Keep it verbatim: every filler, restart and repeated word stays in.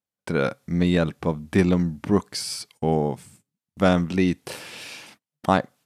med hjälp av Dylan Brooks och Van Vliet. Nej,